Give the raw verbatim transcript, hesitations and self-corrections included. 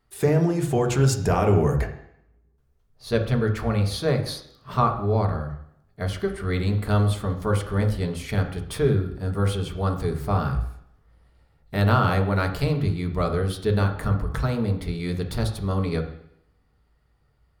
family fortress dot org. September twenty-sixth, hot water. Our scripture reading comes from First Corinthians chapter two and verses one through five. And I, when I came to you, brothers, did not come proclaiming to you the testimony of